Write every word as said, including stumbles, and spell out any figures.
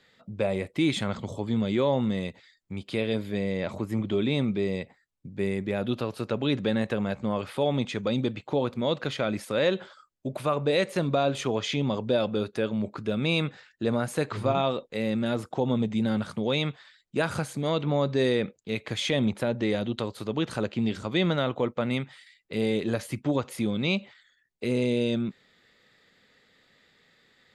הבעייתי שאנחנו חווים היום מקרב אחוזים גדולים ב- ב- ביהדות ארצות הברית, בין היתר מהתנועה הרפורמית, שבאים בביקורת מאוד קשה על ישראל, הוא כבר בעצם בעל שורשים הרבה הרבה יותר מוקדמים, למעשה כבר mm-hmm. מאז קום המדינה אנחנו רואים יחס מאוד מאוד קשה מצד יהדות ארצות הברית, חלקים נרחבים ממנה על כל פנים, לסיפור הציוני.